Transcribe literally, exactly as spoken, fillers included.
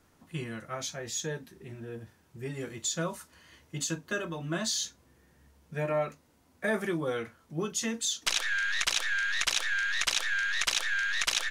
Here, as I said in the video itself, it's a terrible mess. There are everywhere wood chips.